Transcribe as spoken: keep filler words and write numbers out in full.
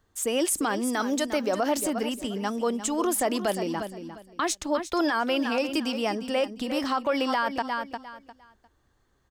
Salesman ನಮ್ ಜೊತೆ ವ್ಯವಹರಿಸಿದ ರೀತಿ ನಂಗೊಂಚೂರು ಸರಿ ಬರ್ಲಿಲ್ಲ. ಅಷ್ಟ್ ಹೊತ್ತು ನಾವೇನ್ ಹೇಳ್ತಿದೀವಿ ಅಂತ್ಲೇ ಕಿವಿಗ್ ಹಾಕೊಳ್ಳಿಲ್ಲ ಆತ.